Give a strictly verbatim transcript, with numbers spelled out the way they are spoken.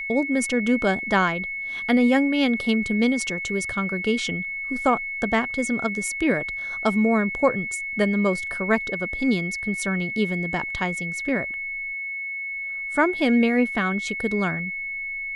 old Mister Dupa died, and a young man came to minister to his congregation who thought the baptism of the Spirit of more importance than the most correct of opinions concerning even the baptizing Spirit. From him Mary found she could learn,